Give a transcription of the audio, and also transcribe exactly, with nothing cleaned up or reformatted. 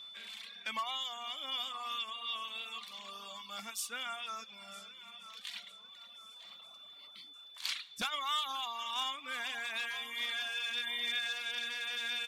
امام حسن تمام